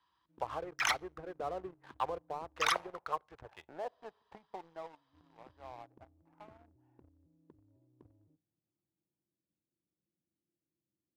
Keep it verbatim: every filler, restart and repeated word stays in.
পাহাড়ের খাদের ধারে দাঁড়ালেই আমার পা কেমন যেন কাঁপতে থাকে। Let the people know you are God.